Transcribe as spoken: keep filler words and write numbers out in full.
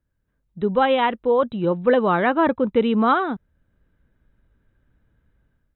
Dubai airport எவ்வளவு அழகா இருக்கும் தெரியுமா?